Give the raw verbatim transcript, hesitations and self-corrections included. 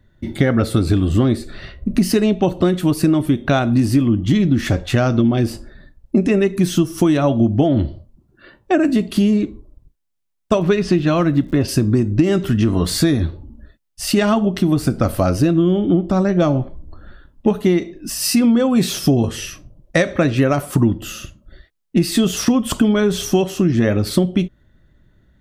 quebra suas ilusões e que seria importante você não ficar desiludido, chateado, mas entender que isso foi algo bom, era de que talvez seja a hora de perceber dentro de você se algo que você está fazendo não está legal. Porque se o meu esforço é para gerar frutos, e se os frutos que o meu esforço gera são pequenos,